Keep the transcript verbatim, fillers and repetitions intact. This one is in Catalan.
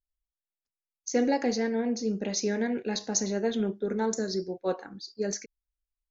Sembla que ja no ens impressionen les passejades nocturnes dels hipopòtams i els crits.